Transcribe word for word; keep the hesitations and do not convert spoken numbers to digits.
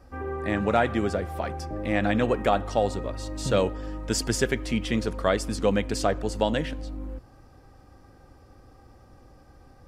And what I do is I fight, and I know what God calls of us. So the specific teachings of Christ is go make disciples of all nations.